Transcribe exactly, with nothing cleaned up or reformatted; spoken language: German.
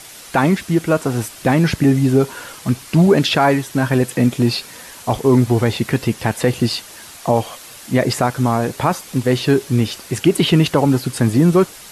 dein Spielplatz, das ist deine Spielwiese und du entscheidest nachher letztendlich auch irgendwo, welche Kritik tatsächlich auch, ja, ich sage mal, passt und welche nicht. Es geht sich hier nicht darum, dass du zensieren sollst.